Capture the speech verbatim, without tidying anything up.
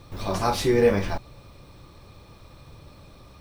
ขอทราบชื่อได้ไหมครับ